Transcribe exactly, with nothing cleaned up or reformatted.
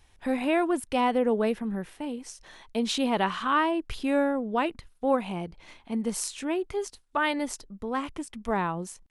Her hair was gathered away from her face, and she had a high, pure, white forehead and the straightest, finest, blackest brows.